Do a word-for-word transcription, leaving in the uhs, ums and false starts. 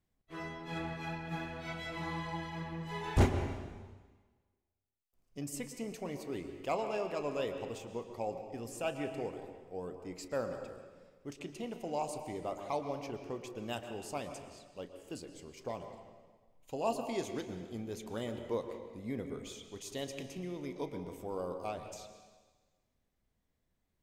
In sixteen twenty-three, Galileo Galilei published a book called Il Saggiatore, or The Experimenter, which contained a philosophy about how one should approach the natural sciences, like physics or astronomy. Philosophy is written in this grand book, the universe, which stands continually open before our eyes.